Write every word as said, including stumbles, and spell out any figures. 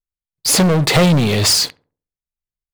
simultaneous